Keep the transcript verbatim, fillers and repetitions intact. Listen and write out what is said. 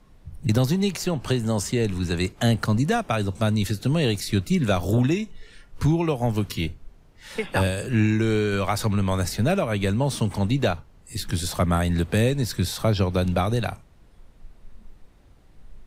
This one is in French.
Et dans une élection présidentielle, vous avez un candidat, par exemple, manifestement, Éric Ciotti, il va rouler pour Laurent Wauquiez. Euh, le Rassemblement national aura également son candidat. Est-ce que ce sera Marine Le Pen? Est-ce que ce sera Jordan Bardella?